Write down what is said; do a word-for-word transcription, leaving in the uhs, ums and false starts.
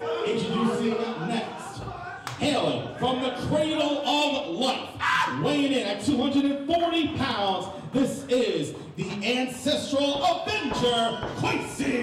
Introducing next, hailing from the cradle of life, weighing in at two hundred forty pounds, this is the ancestral Avenger, Quincy.